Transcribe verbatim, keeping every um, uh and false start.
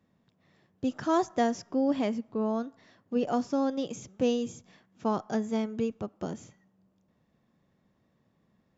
because the school has grown we also need space for assembly purpose